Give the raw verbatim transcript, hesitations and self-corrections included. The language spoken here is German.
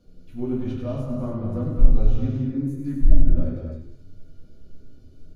Ich wurde die Straßenbahn mitsamt Passagieren ins Depot geleitet.